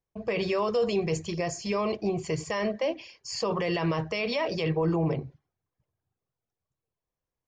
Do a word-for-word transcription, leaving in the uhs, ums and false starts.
un periodo de investigación incesante sobre la materia y el volumen.